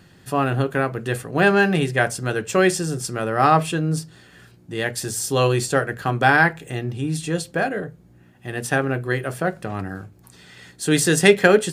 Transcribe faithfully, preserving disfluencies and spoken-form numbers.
fun and hooking up with different women. He's got some other choices and some other options. The ex is slowly starting to come back, and he's just better. And it's having a great effect on her. So he says, hey, coach,